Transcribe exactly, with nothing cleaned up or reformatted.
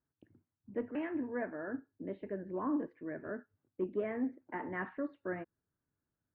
The Grand River, Michigan's longest river, begins at Natural Springs